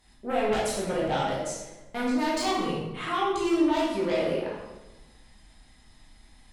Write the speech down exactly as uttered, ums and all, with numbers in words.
Well, let's forget about it. And now tell me, how do you like your area?